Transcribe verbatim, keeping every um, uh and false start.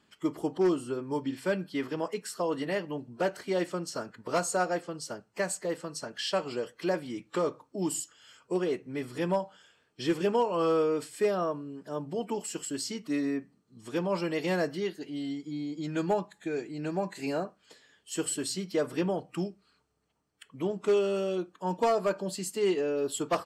que propose MobileFun, qui est vraiment extraordinaire. Donc batterie iPhone cinq, brassard iPhone cinq, casque iPhone cinq, chargeur, clavier, coque, housse, oreillette. Mais vraiment, j'ai vraiment euh, fait un, un bon tour sur ce site et vraiment je n'ai rien à dire. Il, il, il ne manque, il ne manque rien sur ce site. Il y a vraiment tout. Donc, euh, en quoi va consister euh, ce partenariat?